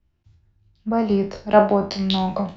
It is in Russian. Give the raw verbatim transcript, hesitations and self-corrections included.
болит работы много